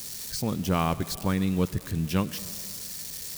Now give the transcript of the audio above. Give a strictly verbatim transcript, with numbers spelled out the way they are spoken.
excellent job explaining what the conjunction